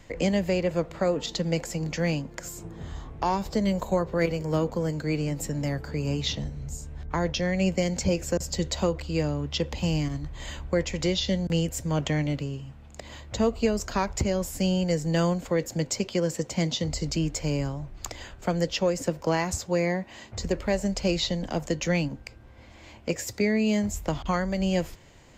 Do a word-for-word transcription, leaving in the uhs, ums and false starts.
innovative approach to mixing drinks, often incorporating local ingredients in their creations. Our journey then takes us to Tokyo, Japan, where tradition meets modernity. Tokyo's cocktail scene is known for its meticulous attention to detail, from the choice of glassware to the presentation of the drink. Experience the harmony of